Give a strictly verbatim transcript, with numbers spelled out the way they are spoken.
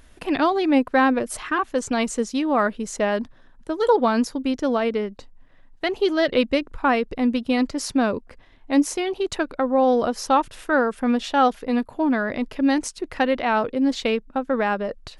"I can only make rabbits half as nice as you are," he said. "The little ones will be delighted." Then he lit a big pipe and began to smoke, and soon he took a roll of soft fur from a shelf in a corner and commenced to cut it out in the shape of a rabbit.